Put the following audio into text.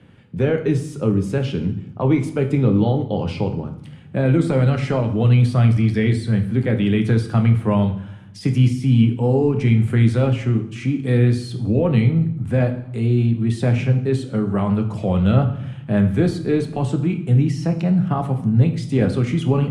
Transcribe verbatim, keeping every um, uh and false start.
There is a recession. Are we expecting a long or a short one? Uh, it looks like we're not short of warning signs these days. If you look at the latest coming from Citi C E O Jane Fraser, she, she is warning that a recession is around the corner, and this is possibly in the second half of next year. So she's warning